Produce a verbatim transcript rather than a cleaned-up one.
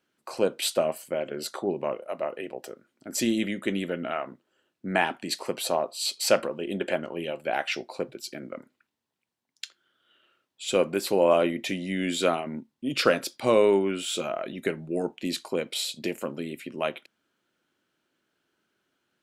clip stuff that is cool about about Ableton, and see if you can even um, map these clip shots separately, independently of the actual clip that's in them. So this will allow you to use, um, you transpose, uh, you can warp these clips differently if you'd like.